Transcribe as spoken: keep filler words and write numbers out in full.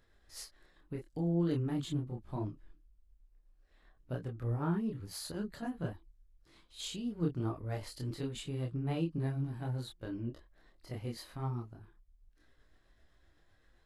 with all imaginable pomp. But the bride was so clever, she would not rest until she had made known her husband to his father.